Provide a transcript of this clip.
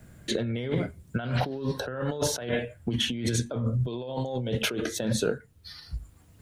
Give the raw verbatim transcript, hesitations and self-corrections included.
a new, non-cooled thermal sight which uses a bolometric sensor.